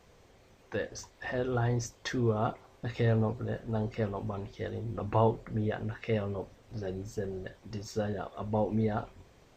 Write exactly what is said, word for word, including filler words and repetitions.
the headlines two are na kaya no ble nang kaya no ban kaya about me na kaya no zen zen desire about me